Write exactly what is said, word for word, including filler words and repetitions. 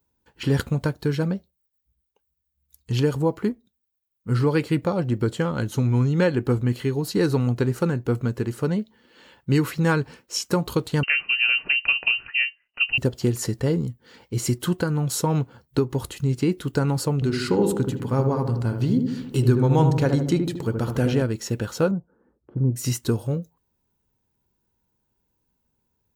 Je les recontacte jamais. Je les revois plus. Je leur écris pas, je dis, bah tiens, elles ont mon email, elles peuvent m'écrire aussi, elles ont mon téléphone, elles peuvent me téléphoner. Mais au final, si t'entretiens petit à petit, elles s'éteignent, et c'est tout un ensemble d'opportunités, tout un ensemble de choses que tu pourrais avoir dans ta vie, et de moments de qualité que tu pourrais partager avec ces personnes, qui n'existeront